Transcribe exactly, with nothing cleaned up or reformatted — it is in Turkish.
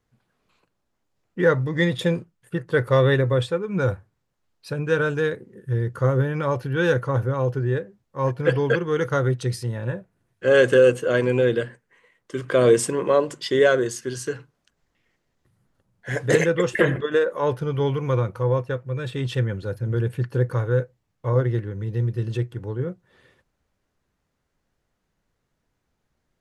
Ya bugün için filtre kahveyle başladım da sen de herhalde e, kahvenin altı diyor ya kahve altı diye. Altını doldur böyle kahve içeceksin yani. Evet evet aynen öyle. Türk kahvesinin mant şeyi abi esprisi. Ben de dostum böyle altını doldurmadan kahvaltı yapmadan şey içemiyorum zaten. Böyle filtre kahve ağır geliyor. Midemi delecek gibi oluyor.